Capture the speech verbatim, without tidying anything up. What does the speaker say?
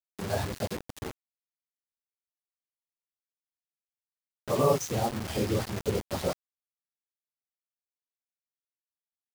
خلاص يا عم، حلو، احنا كده اتفقنا.